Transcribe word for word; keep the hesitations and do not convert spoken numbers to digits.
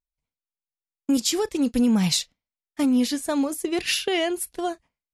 «Ничего ты не понимаешь? Они же само совершенство!»